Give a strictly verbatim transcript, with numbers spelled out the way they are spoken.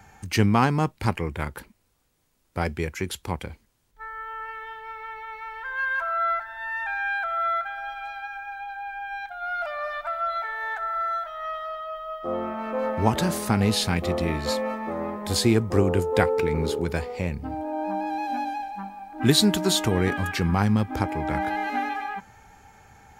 Jemima Puddle Duck by Beatrix Potter. What a funny sight it is to see a brood of ducklings with a hen. Listen to the story of Jemima Puddle Duck.